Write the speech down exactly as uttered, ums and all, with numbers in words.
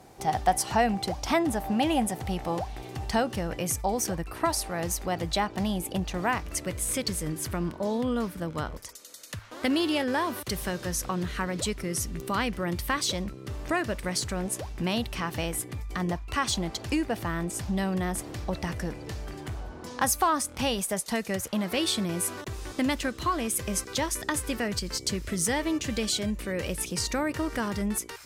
that's home to tens of millions of people, Tokyo is also the crossroads where the Japanese interact with citizens from all over the world. The media love to focus on Harajuku's vibrant fashion, robot restaurants, maid cafes, and the passionate Uber fans known as otaku. As fast-paced as Tokyo's innovation is, the metropolis is just as devoted to preserving tradition through its historical gardens,